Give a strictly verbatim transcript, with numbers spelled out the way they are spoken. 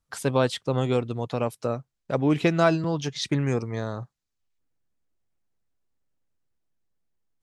Kısa bir açıklama gördüm o tarafta. Ya bu ülkenin hali ne olacak hiç bilmiyorum ya.